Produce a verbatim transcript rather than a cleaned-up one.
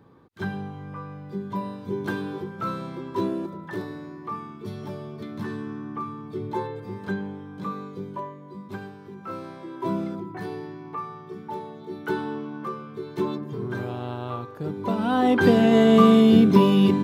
Rock-a-bye, baby.